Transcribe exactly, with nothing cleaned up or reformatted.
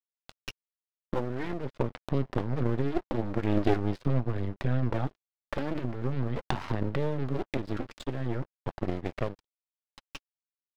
Orurembe Fort Portal ruri omu burengero bw'eizooba bwa Uganda kandi ni rumwe aha ndembo ezirikukirayo okureebeka gye.